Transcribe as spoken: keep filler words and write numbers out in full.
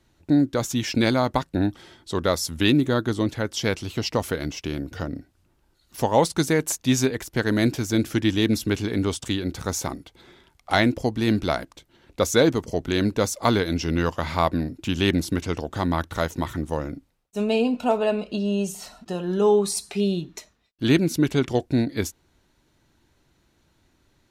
dass sie schneller backen, sodass weniger gesundheitsschädliche Stoffe entstehen können. Vorausgesetzt, diese Experimente sind für die Lebensmittelindustrie interessant. Ein Problem bleibt. Dasselbe Problem, das alle Ingenieure haben, die Lebensmitteldrucker marktreif machen wollen. The main problem is the low speed. Lebensmitteldrucken ist